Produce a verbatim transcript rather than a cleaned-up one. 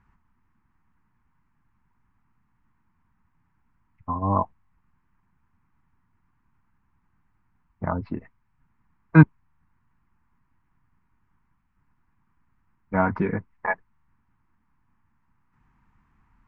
哦，了解。嗯，了解。